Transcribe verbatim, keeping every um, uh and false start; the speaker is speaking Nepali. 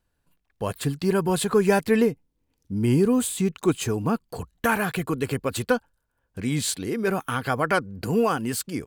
पछिल्तिर बसेको यात्रीले मेरो सिटको छेउमा खुट्टा राखेको देखेपछि त रिसले मेरो आँखाबाट धुवाँ निस्कियो।